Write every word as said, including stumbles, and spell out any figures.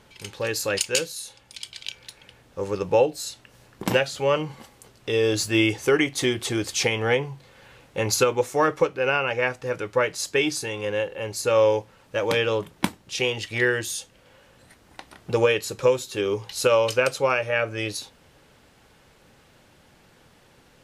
in place like this over the bolts. Next one is the thirty-two tooth chainring, and so before I put that on I have to have the right spacing in it, and so that way it'll change gears the way it's supposed to. So that's why I have these